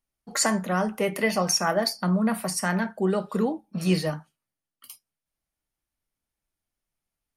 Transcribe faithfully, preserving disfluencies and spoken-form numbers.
El buc central té tres alçades amb una façana color cru llisa.